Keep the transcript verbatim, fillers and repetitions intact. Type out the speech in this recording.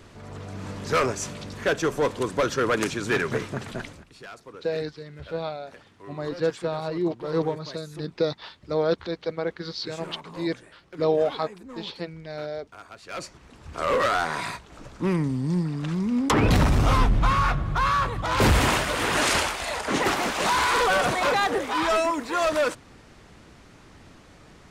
Джонас, хочу фотку с большой вонючей зверюгой. زي زي ما فيها مميزات فيها عيوب عيوبها مثلا ان انت لو عطلت مراكز الصيانه مش كتير لو حابب تشحن يو جوناس